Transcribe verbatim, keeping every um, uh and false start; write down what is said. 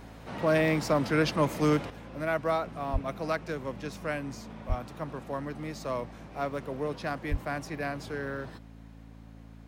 playing some traditional flute. And then I brought um, a collective of just friends uh, to come perform with me. So I have like a world champion fancy dancer,